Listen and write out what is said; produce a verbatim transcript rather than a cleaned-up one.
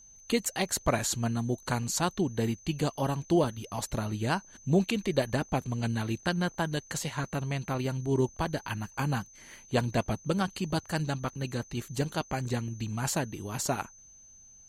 Kids Express menemukan satu dari tiga orang tua di Australia mungkin tidak dapat mengenali tanda-tanda kesehatan mental yang buruk pada anak-anak, yang dapat mengakibatkan dampak negatif jangka panjang di masa dewasa.